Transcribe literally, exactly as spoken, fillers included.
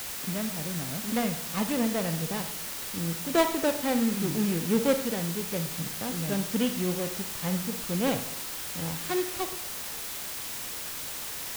그냥 다르나요? 네, 아주 간단합니다. 이 꾸덕꾸덕한 그 우유, 요거트라는 게 있지 않습니까? 네. 그런 그릭 요거트 반 스푼에 한 컵